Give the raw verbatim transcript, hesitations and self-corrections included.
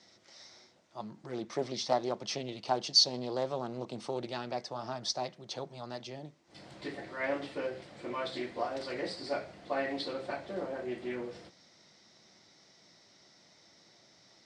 I'm really privileged to have the opportunity to coach at senior level and looking forward to going back to our home state, which helped me on that journey. Different ground for, for most of your players, I guess. Does that play any sort of factor, or how do you deal with